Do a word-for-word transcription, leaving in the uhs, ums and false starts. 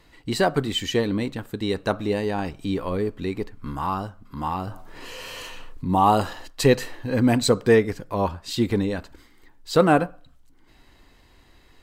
Især på de sociale medier, fordi at der bliver jeg i øjeblikket meget, meget, meget tæt mandsopdækket og chikaneret. Sådan er det.